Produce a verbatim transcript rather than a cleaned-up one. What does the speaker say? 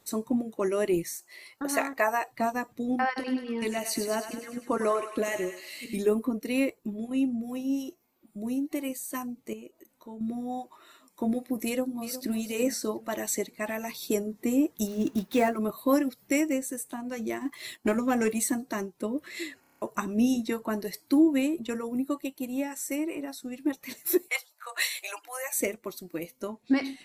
son como colores, o sea, Ajá, cada, cada punto cada línea de la de la ciudad ciudad tiene un tiene un color, color. claro, y lo encontré muy, muy, muy interesante cómo, cómo pudieron construir eso para acercar a la gente y, y que a lo mejor ustedes estando allá no lo valorizan tanto. O A mí, yo cuando estuve, yo lo único que quería hacer era subirme al teleférico y lo pude hacer, por supuesto. Me,